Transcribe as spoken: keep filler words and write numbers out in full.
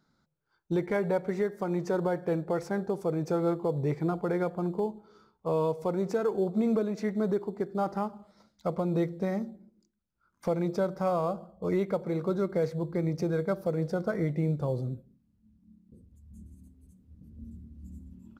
लिखा है depreciate furniture by ten percent, तो फर्नीचर को अब देखना पड़ेगा अपन को। फर्नीचर ओपनिंग बैलेंस शीट में देखो कितना था, अपन देखते हैं। फर्नीचर था एक अप्रैल को जो कैश बुक के नीचे दे रखा है, फर्नीचर था एटीन थाउजेंड।